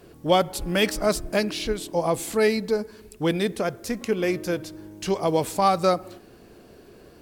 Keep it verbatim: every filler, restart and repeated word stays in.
What makes us anxious or afraid, we need to articulate it to our Father.